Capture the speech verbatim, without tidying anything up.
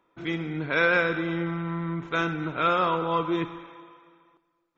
في نهار فانهار به